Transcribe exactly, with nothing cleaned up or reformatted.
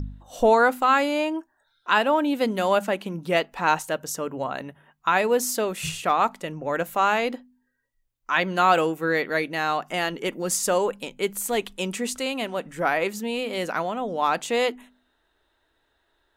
horrifying. I don't even know if I can get past episode one. I was so shocked and mortified. I'm not over it right now, and it was so, it's like interesting, and what drives me is I want to watch it